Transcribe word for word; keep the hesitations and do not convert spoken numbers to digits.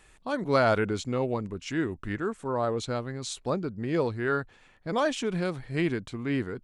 I'm glad it is no one but you, Peter, for I was having a splendid meal here, and I should have hated to leave it,